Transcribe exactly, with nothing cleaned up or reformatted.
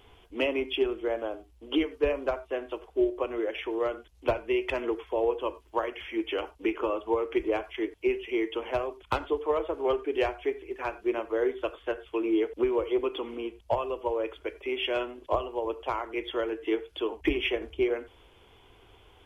many children and give them that sense of hope and reassurance that they can look forward to a bright future, because World Pediatrics is here to help. And so for us at World Pediatrics, it has been a very successful year. We were able to meet all of our expectations, all of our targets relative to patient care and